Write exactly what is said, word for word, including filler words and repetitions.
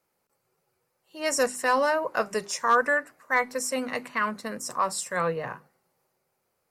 He is a Fellow of the Chartered Practising Accountants Australia.